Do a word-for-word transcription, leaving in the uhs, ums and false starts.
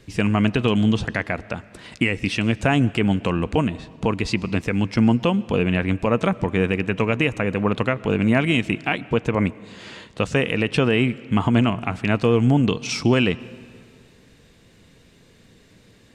Dice, normalmente todo el mundo saca carta. Y la decisión está en qué montón lo pones. Porque si potencias mucho un montón, puede venir alguien por atrás, porque desde que te toca a ti hasta que te vuelve a tocar, puede venir alguien y decir, ay, pues este para mí. Entonces, el hecho de ir, más o menos, al final todo el mundo suele